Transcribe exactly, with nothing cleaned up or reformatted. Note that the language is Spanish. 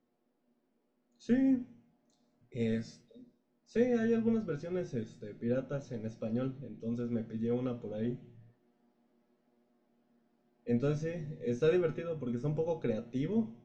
Sí, es, sí, hay algunas versiones este, piratas en español, entonces me pillé una por ahí. Entonces sí, está divertido porque está un poco creativo